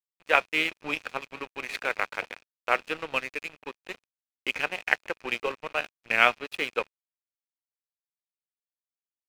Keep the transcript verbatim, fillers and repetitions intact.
যাতে ওই খালগুলো পরিষ্কার রাখা যায়। তার জন্য মনিটরিং করতে এখানে একটা পরিকল্পনা নেওয়া হয়েছে এই দপ্তর